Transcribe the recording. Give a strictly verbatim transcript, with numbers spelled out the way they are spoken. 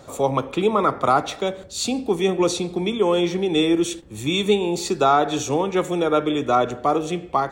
De forma clima na prática, cinco vírgula cinco milhões de mineiros vivem em cidades onde a vulnerabilidade para os impactos